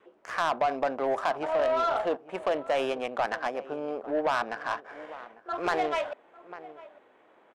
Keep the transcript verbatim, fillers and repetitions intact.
ค่ะบอลบอลรู้ค่ะพี่เฟิร์นคือพี่เฟิร์นใจเย็นๆก่อนนะคะอย่าเพิ่งวู่วามนะคะมันมัน